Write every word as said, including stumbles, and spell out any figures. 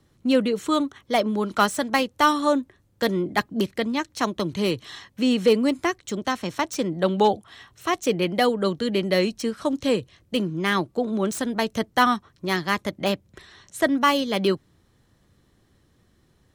Nhiều địa phương lại muốn có sân bay to hơn, cần đặc biệt cân nhắc trong tổng thể, vì về nguyên tắc chúng ta phải phát triển đồng bộ, phát triển đến đâu đầu tư đến đấy, chứ không thể tỉnh nào cũng muốn sân bay thật to, nhà ga thật đẹp. Sân bay là điều